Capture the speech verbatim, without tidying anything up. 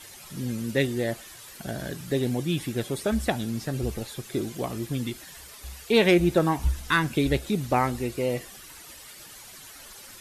mh, delle, uh, delle modifiche sostanziali mi sembrano pressoché uguali, quindi ereditano anche i vecchi bug che